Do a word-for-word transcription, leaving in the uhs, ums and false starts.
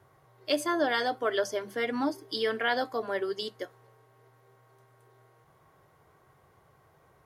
Es adorado por los enfermos y honrado como erudito.